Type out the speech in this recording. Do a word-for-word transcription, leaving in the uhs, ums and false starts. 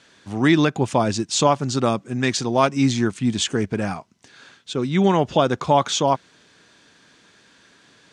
reliquefies it, softens it up, and makes it a lot easier for you to scrape it out. So you want to apply the caulk soft.